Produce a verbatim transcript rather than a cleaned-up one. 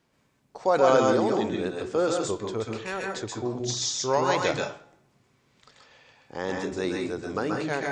quite early on in the first book to a character called Strider. And the, the, the main character